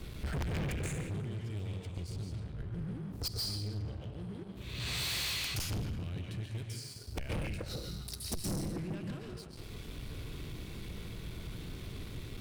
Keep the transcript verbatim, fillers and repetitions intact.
Theological Seminary. Mm-hmm. See you all. Buy tickets at